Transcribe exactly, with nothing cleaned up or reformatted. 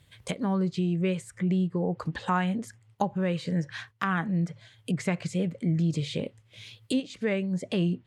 technology, risk, legal, compliance, operations, and executive leadership. Each brings a